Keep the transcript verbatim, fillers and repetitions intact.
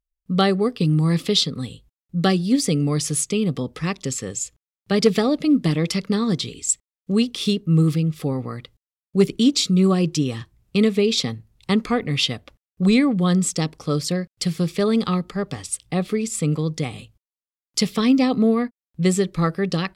by working more efficiently, by using more sustainable practices, by developing better technologies. We keep moving forward. With each new idea, innovation, and partnership, we're one step closer to fulfilling our purpose every single day. To find out more, visit parker dot